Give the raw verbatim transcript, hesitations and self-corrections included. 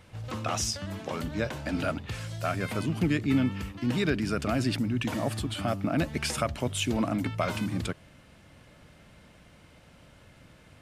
Das wollen wir ändern. Daher versuchen wir Ihnen in jeder dieser dreißigminütigen Aufzugsfahrten eine Extraportion an geballtem Hintergrund